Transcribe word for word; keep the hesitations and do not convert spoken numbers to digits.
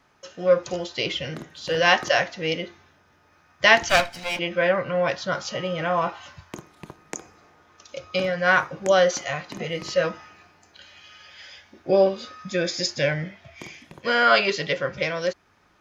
Whirlpool station. So that's activated. That's activated, but I don't know why it's not setting it off. And that was activated, so we'll do a system. Well, I'll use a different panel this